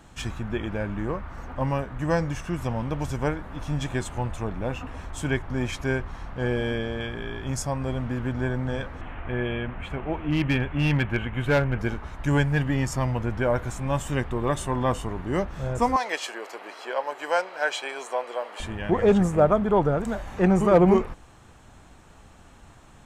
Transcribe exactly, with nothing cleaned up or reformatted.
şekilde ilerliyor. Ama güven düştüğü zaman da bu sefer ikinci kez kontroller, sürekli işte e, insanların birbirlerini e, işte o iyi bir iyi midir, güzel midir, güvenilir bir insan mıdır diye arkasından sürekli olarak sorular soruluyor. Evet. Zaman geçiriyor tabii ki ama güven her şeyi hızlandıran bir şey yani. Bu en hızlılardan biri oldu yani değil mi? En hızlı bu, adamın bu,